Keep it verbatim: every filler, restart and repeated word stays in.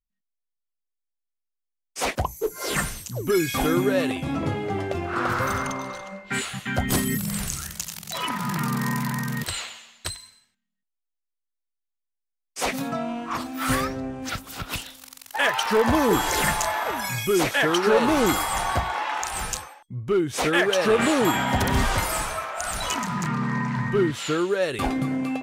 Booster ready. Extra move. Booster Extra ready. move. Booster Extra ready. move. Booster ready.